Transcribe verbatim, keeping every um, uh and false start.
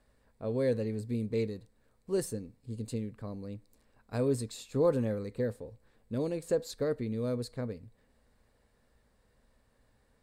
aware that he was being baited. "Listen," he continued calmly. "I was extraordinarily careful. No one except Scarpy knew I was coming.